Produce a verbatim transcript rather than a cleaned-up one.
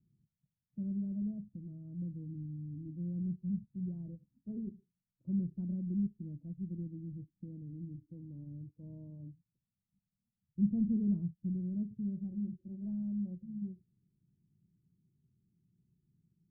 Sono arrivata a letto, ma dopo mi, mi dovevo mettere a studiare. Poi, come saprai benissimo, è quasi periodo di sessione, quindi insomma è un po', un po' un periodaccio. Devo un attimo farmi il programma, tu